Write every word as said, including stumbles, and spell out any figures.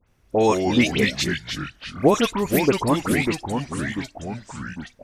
or leakage. Waterproofing the concrete.